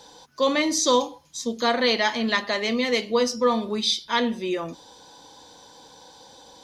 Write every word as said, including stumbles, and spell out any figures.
Comenzó su carrera en la academia de West Bromwich Albion.